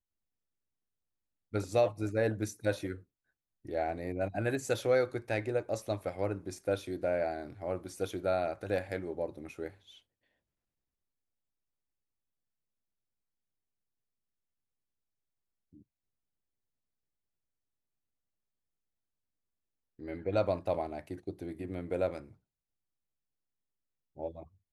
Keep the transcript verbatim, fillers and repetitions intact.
بالظبط زي البيستاشيو. يعني ده انا لسه شويه وكنت هجيلك اصلا في حوار البيستاشيو ده، يعني حوار البيستاشيو ده طلع حلو برضه مش وحش. من بلبن طبعا، اكيد كنت بتجيب من بلبن. والله